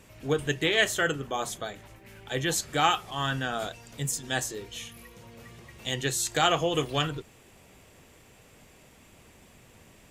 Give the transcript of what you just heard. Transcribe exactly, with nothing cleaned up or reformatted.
What the day I started the boss fight, I just got on uh, instant message and just got a hold of one of the